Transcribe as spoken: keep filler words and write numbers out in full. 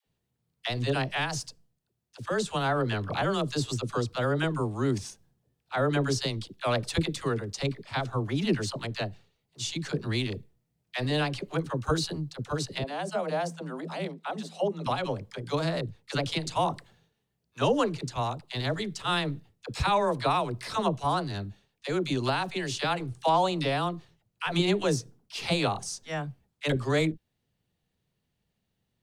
And then I asked, the first one I remember, I don't know if this was the first, but I remember Ruth. I remember saying, I like, took it to her to take, have her read it or something like that. And she couldn't read it. And then I went from person to person. And as I would ask them to read, I, I'm just holding the Bible, like, like go ahead, because I can't talk. No one could talk. And every time the power of God would come upon them, they would be laughing or shouting, falling down. I mean, it was chaos. Yeah. In a great